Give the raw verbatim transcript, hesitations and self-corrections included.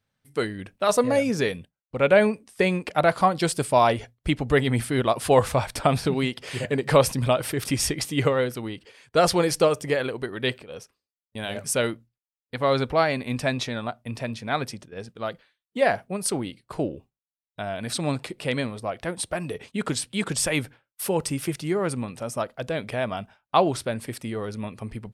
food. That's amazing. Yeah. But I don't think, and I can't justify people bringing me food like four or five times a week yeah. and it costing me like fifty, sixty euros a week. That's when it starts to get a little bit ridiculous, you know? Yeah. So if I was applying intention intentionality to this, it'd be like, yeah, once a week, cool. Uh, and if someone c- came in and was like, don't spend it, you could you could save forty, fifty euros a month. I was like, I don't care, man. I will spend fifty euros a month on people